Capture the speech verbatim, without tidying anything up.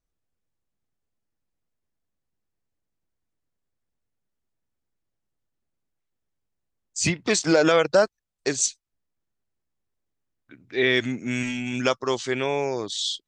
Sí, pues la, la verdad es, eh, mm, la profe nos,